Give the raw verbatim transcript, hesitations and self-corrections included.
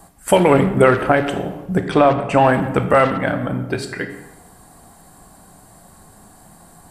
Following their title, the club joined the Birmingham and District.